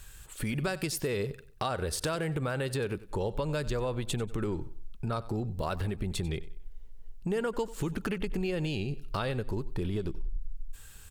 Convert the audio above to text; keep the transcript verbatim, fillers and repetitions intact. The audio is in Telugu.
ఫీడ్బ్యాక్ ఇస్తే ఆ రెస్టారెంట్ మేనేజర్ కోపంగా జవాబిచ్చినప్పుడు నాకు బాధనిపించింది. నేనొక ఫుడ్ క్రిటిక్ని అని ఆయనకు తెలియదు.